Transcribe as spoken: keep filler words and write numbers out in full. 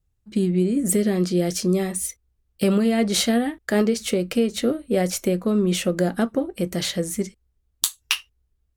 ibiri z'erangi ya kinyaasi. Emwe yagishara kandi ekicweka ekyo yakiteeka omu maisho ga apple etashazire.